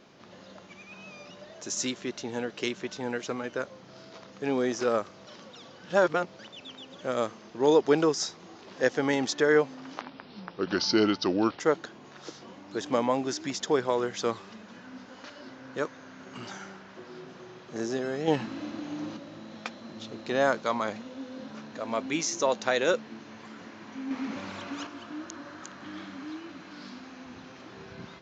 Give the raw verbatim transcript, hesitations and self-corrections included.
It's a C fifteen hundred, K fifteen hundred, something like that. Anyways, uh, have it, man. Uh, roll up windows, F M A M stereo. Like I said, it's a work truck. It's my Mongoose Beast toy hauler, so. Yep. This is it right here. Check it out. Got my, got my beast. It's all tied up.